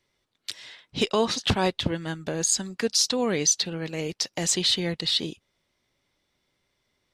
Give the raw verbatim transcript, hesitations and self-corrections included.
He also tried to remember some good stories to relate as he sheared the sheep.